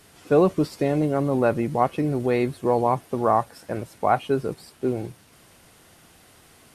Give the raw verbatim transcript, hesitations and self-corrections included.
Philip was standing on the levee watching the waves roll off the rocks and the splashes of spume.